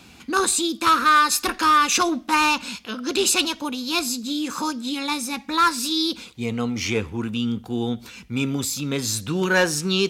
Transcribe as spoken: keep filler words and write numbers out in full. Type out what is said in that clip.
Nosí, tahá, strká, šoupe, když se někudy jezdí, chodí, leze, plazí. Jenomže, Hurvínku, my musíme zdůraznit,